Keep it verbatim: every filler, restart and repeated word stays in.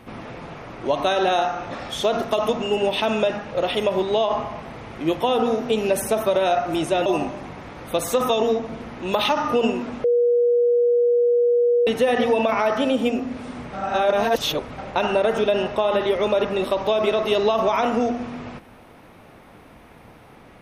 وقال صدقة بن محمد رحمه الله يقال إن السفر ميزان فالسفر محق الرجال ومعادنهم أن رجلا قال لعمر بن الخطاب رضي الله عنه